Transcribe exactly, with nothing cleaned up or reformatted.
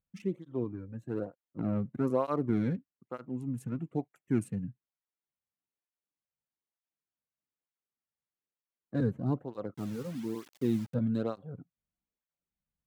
Bu şekilde oluyor mesela, eee, biraz ağır bir öğün. Zaten uzun bir sürede tok tutuyor seni. Evet, hap olarak alıyorum. Bu şey vitaminleri alıyorum.